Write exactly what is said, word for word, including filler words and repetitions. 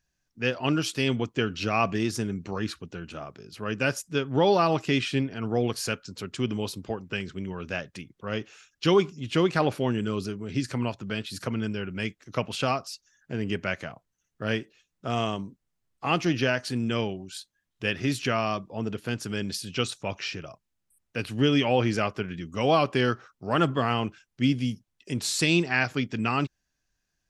that understand what their job is and embrace what their job is, right? That's the role allocation and role acceptance are two of the most important things when you are that deep, right? Joey, Joey California knows that when he's coming off the bench, he's coming in there to make a couple shots and then get back out, right? Um, Andre Jackson knows that his job on the defensive end is to just fuck shit up. That's really all he's out there to do. Go out there, run around, be the insane athlete, the non